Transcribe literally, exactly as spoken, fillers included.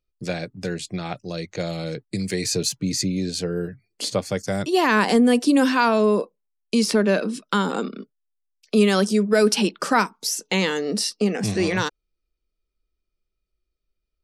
that there's not like uh, invasive species or stuff like that. Yeah. And like, you know how you sort of, um, you know, like you rotate crops and, you know, so mm-hmm. that you're not